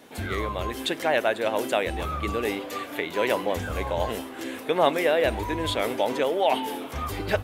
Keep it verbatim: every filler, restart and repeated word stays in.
自己噶嘛，你出街又戴住個口罩，人哋又唔見到你肥咗，又冇人同你講。咁後尾有一日無端端上磅之後，哇！一